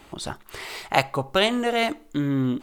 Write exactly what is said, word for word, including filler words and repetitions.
Ecco, prendere mh,